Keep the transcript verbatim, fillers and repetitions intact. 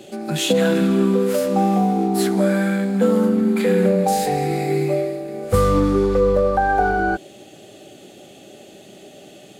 A shadow floats where none can see.